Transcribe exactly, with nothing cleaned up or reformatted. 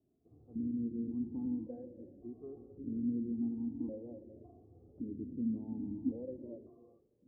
And then there'll be one song back that's deeper, and then there'll be another one to the left. They just swim the long water body.